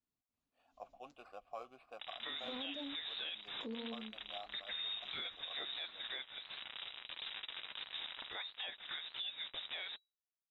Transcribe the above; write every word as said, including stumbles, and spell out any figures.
Aufgrund des Erfolges der Veranstaltung wurde in den folgenden Jahren weitere Konzerte organisiert.